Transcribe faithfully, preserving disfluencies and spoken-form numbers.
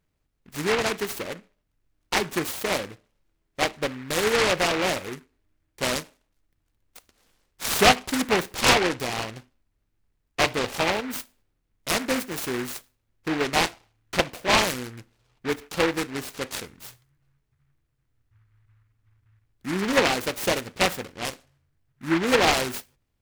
Did you hear what I just said? I just said that the mayor of L A, okay, shut people's power down of their homes and businesses who were not complying with COVID restrictions. You realize that's setting a precedent, right? You realize